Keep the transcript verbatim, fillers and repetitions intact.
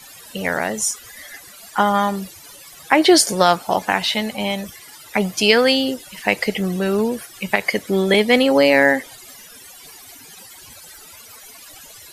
eras. Um, I just love fall fashion, and ideally, if I could move, if I could live anywhere,